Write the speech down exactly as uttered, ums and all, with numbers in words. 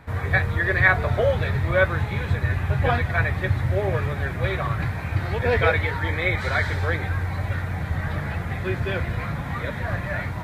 You're going to have to hold it, whoever's using it, because it kind of tips forward when there's weight on it. It's got to get remade, but I can bring it. Please do. Yep.